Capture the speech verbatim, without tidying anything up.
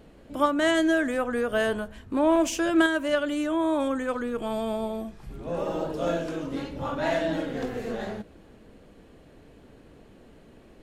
Promène l'Hurlurène, mon chemin vers Lyon, l'Hurluron. L'autre jour dit promène l'Hurlurène.